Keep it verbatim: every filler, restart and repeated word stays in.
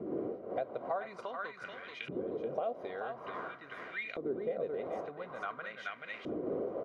At the party's At the local convention, Clouthier defeated three other candidates to win the nomination.